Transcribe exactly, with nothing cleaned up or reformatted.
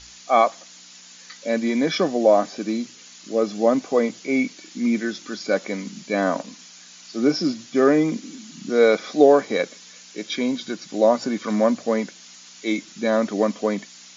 up, and the initial velocity was one point eight meters per second down. So this is during the floor hit. It changed its velocity from one point eight down to one point